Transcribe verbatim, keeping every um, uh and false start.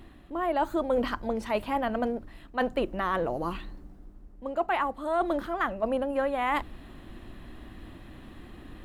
ไม่แล้วคือมึงมึงใช้แค่นั้นมันมันติดนานเหรอวะมึงก็ไปเอาเพิ่มมึงข้างหลังก็มีตั้งเยอะแยะ